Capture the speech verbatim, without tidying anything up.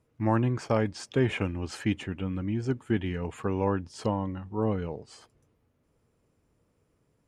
Morningside Station was featured in the music video for Lorde's song "Royals".